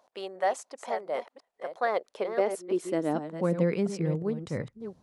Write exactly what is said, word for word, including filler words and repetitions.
Being thus dependent, the plant can best be set up where there is your winter.